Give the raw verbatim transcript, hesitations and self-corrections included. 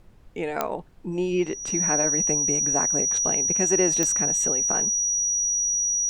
you know, need to have everything be exactly explained, because it is just kind of silly fun.